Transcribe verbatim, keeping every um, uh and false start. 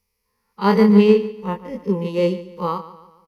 அதன் மேல் பட்டு துணியை பா